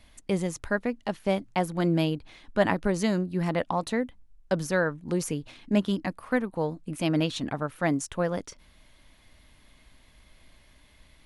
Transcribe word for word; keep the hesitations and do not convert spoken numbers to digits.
is as perfect a fit as when made, but I presume you had it altered?" observed Lucy, making a critical examination of her friend's toilet.